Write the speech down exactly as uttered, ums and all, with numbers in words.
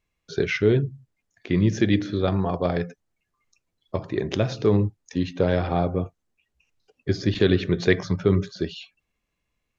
Sehr schön. Genieße die Zusammenarbeit. Auch die Entlastung, die ich daher habe, ist sicherlich mit sechsundfünfzig